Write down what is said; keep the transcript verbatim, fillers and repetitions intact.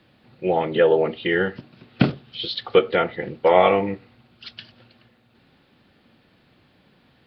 long yellow one here. It's just a clip down here in the bottom.